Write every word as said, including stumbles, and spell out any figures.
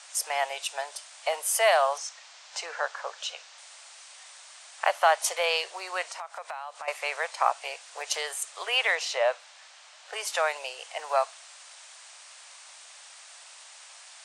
management, and sales to her coaching. I thought today we would talk about my favorite topic, which is leadership. Please join me in welcoming